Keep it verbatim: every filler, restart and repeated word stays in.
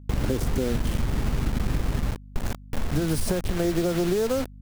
Restante. dezessete e meio de gasolina.